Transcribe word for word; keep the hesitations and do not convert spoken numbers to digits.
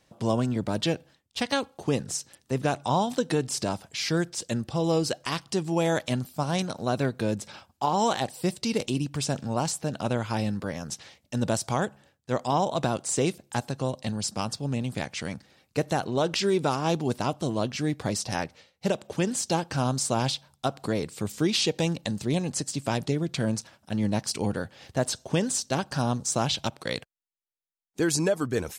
Blowing your budget? Check out Quince. They've got all the good stuff, shirts and polos, activewear, and fine leather goods, all at fifty to eighty percent less than other high-end brands. And the best part? They're all about safe, ethical, and responsible manufacturing. Get that luxury vibe without the luxury price tag. Hit up quince.com slash upgrade for free shipping and three sixty-five day returns on your next order. That's quince.com slash upgrade. There's never been a